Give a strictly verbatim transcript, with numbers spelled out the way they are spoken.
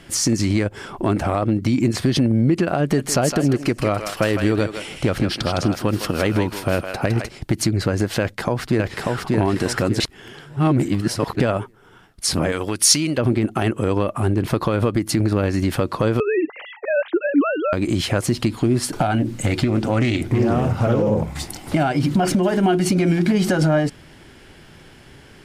sind Sie hier und haben die inzwischen mittelalte Zeitung mitgebracht, Freie Bürger, die auf den Straßen von Freiburg verteilt bzw. verkauft wird. Und das Ganze haben wir ist auch gar zwei Euro zehn, davon gehen ein Euro an den Verkäufer bzw. die Verkäuferin. Sage ich herzlich gegrüßt an Ecki und Olli. Ja, hallo. Ja, ich mache es mir heute mal ein bisschen gemütlich, das heißt,